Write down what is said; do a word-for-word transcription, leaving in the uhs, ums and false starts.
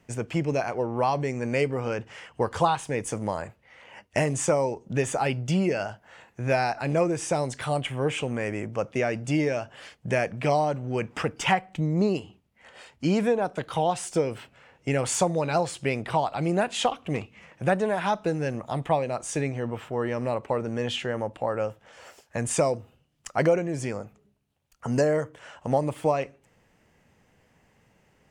The people that were robbing the neighborhood were classmates of mine. And so this idea that, I know this sounds controversial maybe, but the idea that God would protect me, even at the cost of, you know, someone else being caught. I mean, that shocked me. If that didn't happen, then I'm probably not sitting here before you. I'm not a part of the ministry I'm a part of. And so I go to New Zealand. I'm there. I'm on the flight.